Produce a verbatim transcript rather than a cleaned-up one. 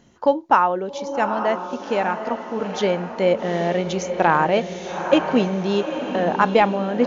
Con Paolo ci siamo detti che era troppo urgente eh, registrare e quindi eh, abbiamo deciso